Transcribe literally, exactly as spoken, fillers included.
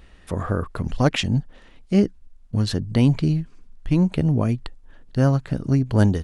For her complexion, it was a dainty pink and white, delicately blended.